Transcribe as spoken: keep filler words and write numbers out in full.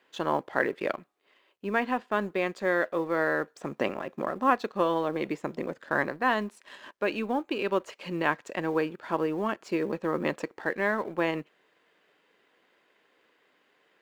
emotional part of you. You might have fun banter over something like more logical or maybe something with current events, but you won't be able to connect in a way you probably want to with a romantic partner when